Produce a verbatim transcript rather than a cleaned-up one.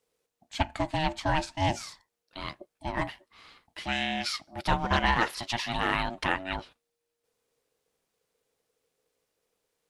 chip cookie of choice is, yeah, yeah. Please, we don't want to have to just rely on Daniel.